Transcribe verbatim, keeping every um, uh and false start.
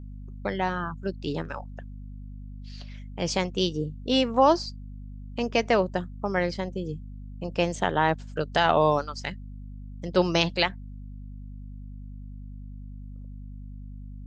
Con la frutilla me gusta. El chantilly. ¿Y vos en qué te gusta comer el chantilly? ¿En qué ensalada de fruta o no sé? ¿En tu mezcla?